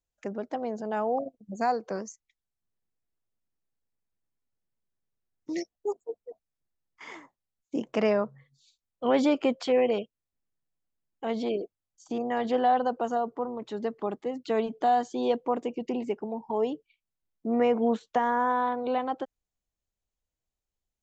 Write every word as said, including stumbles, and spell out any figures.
básquetbol también son aún más altos. Sí, creo. Oye, qué chévere. Oye, sí, no, yo la verdad he pasado por muchos deportes. Yo ahorita sí, deporte que utilicé como hobby. Me gustan la natación